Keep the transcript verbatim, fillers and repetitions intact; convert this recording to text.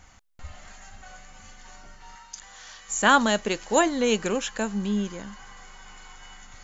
самая прикольная игрушка в мире